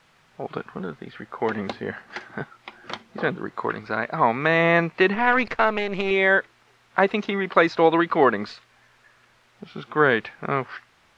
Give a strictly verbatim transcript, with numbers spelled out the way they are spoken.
Hold it. What are these recordings here? These aren't the recordings I... Oh, man. Did Harry come in here? I think he replaced all the recordings. This is great. Oh,